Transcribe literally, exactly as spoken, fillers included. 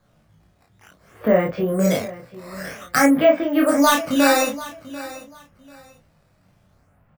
thirty minutes. I'm guessing you would like to know